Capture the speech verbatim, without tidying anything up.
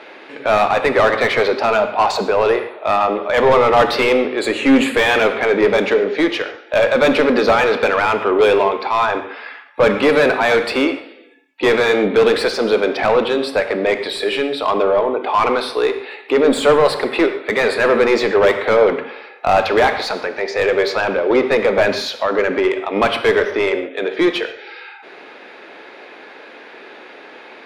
Uh, I think the architecture has a ton of possibility. Um, everyone on our team is a huge fan of kind of the event-driven future. Uh, event-driven design has been around for a really long time, but given I O T, given building systems of intelligence that can make decisions on their own autonomously, given serverless compute, again, it's never been easier to write code uh, to react to something thanks to A W S Lambda. We think events are going to be a much bigger theme in the future.